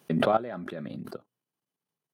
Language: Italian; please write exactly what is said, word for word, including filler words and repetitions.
Eventuale ampliamento.